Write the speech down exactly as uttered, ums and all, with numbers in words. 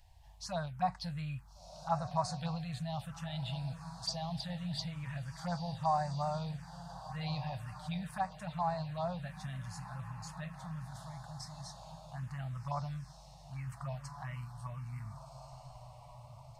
So back to the other possibilities now for changing sound settings. Here you have a treble, high, low. There you have the Q factor, high and low. That changes the overall spectrum of the frequencies. And down the bottom, you've got a volume.